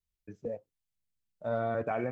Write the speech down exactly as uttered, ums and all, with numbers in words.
ازاي؟ آه، اتعلمت